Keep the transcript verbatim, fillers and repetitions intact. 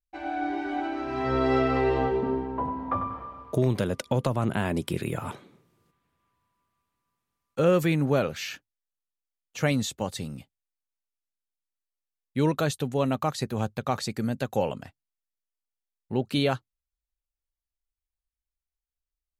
Kuuntelet Otavan äänikirjaa. Irvine Welsh. Trainspotting. Julkaistu vuonna kaksituhattakaksikymmentäkolme. Lukija